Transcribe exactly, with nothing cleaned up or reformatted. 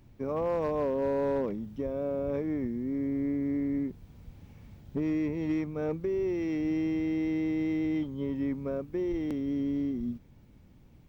Ôi trời đi mà bi, đi mà bi.